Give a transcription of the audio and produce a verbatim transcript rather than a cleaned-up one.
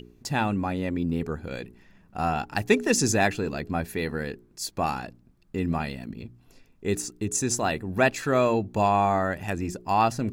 Town Miami neighborhood. Uh, I think this is actually like my favorite spot in Miami. It's it's this like retro bar. It has these awesome